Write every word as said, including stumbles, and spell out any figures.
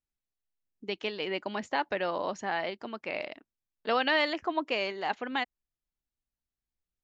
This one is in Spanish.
de que le- de cómo está, pero, o sea, él como que, lo bueno de él es como que la forma